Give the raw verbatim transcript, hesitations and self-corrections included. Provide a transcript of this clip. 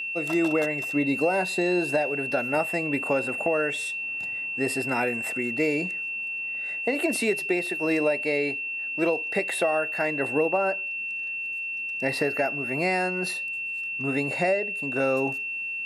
Of you wearing three D glasses, that would have done nothing because, of course, this is not in three D. And you can see it's basically like a little Pixar kind of robot. Like I said, it's got moving hands, moving head, can go